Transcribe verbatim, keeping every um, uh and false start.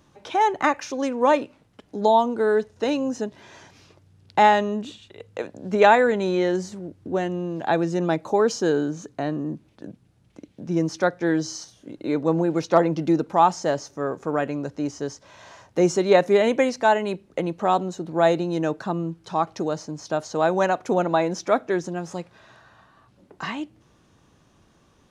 can actually write longer things. And, and the irony is when I was in my courses and the instructors, when we were starting to do the process for, for writing the thesis, they said, yeah, if anybody's got any, any problems with writing, you know, come talk to us and stuff. So I went up to one of my instructors and I was like, I